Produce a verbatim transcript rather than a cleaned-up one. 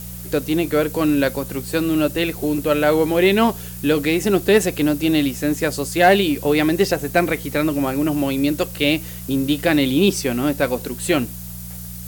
Esto tiene que ver con la construcción de un hotel junto al Lago Moreno. Lo que dicen ustedes es que no tiene licencia social y obviamente ya se están registrando como algunos movimientos que indican el inicio, ¿no?, de esta construcción.